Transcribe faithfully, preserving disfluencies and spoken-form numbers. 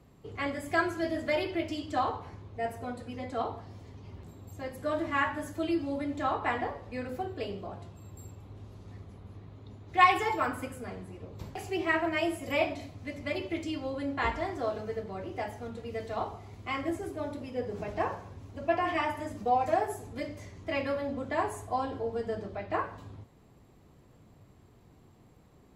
And this comes with this very pretty top. That's going to be the top. So it's going to have this fully woven top and a beautiful plain bottom. Price at one six nine zero. Next we have a nice red with very pretty woven patterns all over the body. That's going to be the top. And this is going to be the dupatta. Dupatta has this borders with thread woven buttas all over the dupatta.